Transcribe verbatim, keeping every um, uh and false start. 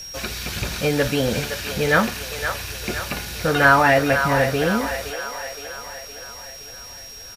in the bean, you know? So now I add my can of beans.